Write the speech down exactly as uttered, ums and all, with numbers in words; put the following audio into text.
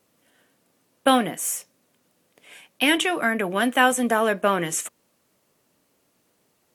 Bonus. Andrew earned a one thousand dollars bonus